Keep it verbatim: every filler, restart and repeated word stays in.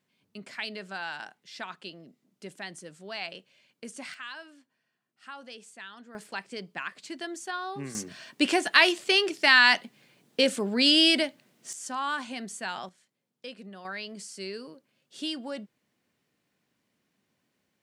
in kind of a shocking defensive way, is to have how they sound reflected back to themselves. Mm. Because I think that if Reed saw himself ignoring Sue, he would